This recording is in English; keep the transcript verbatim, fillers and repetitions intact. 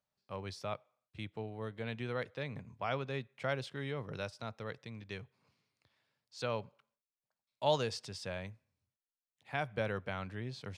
Always thought people were going to do the right thing. And why would they try to screw you over? That's not the right thing to do. So all this to say, have better boundaries or